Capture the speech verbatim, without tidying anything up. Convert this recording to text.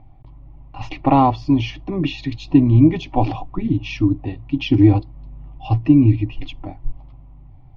Тасалбараа авсан шүтэн бишрэгчдийн ингэж болохгүй шүү дээ гэж Рёд хотын иргэд хэлж байв.